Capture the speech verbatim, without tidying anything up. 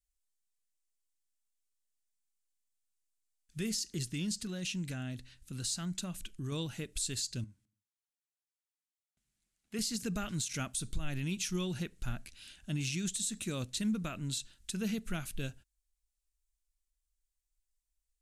This is the installation guide for the Santoft roll hip system. This is the batten strap supplied in each roll hip pack and is used to secure timber battens to the hip rafter